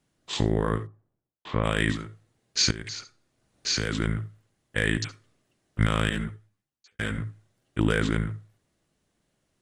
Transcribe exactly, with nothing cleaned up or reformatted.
four, five, six, seven, eight, nine, ten, eleven.